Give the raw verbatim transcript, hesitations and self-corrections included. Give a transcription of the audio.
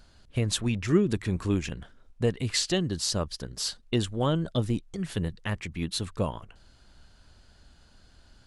Hence we drew the conclusion that extended substance is one of the infinite attributes of God.